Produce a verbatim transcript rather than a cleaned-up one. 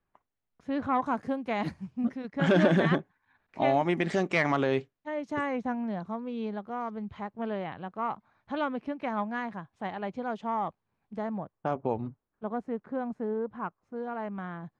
ซื้อเขาค่ะเครื่องแกงคือเครื่องเครื่องนะเคอ๋อรื่องมีเป็นเครื่องแกงมาเลยใช่ใช่ทางเหนือเขามีแล้วก็เป็นแพ็คมาเลยอ่ะแล้วก็ถ้าเรามีเครื่องแกงเราง่ายค่ะใส่อะไรที่เราชอบได้หมดครับผมแล้วก็ซื้อเครื่องซื้อผักซื้ออะไรมา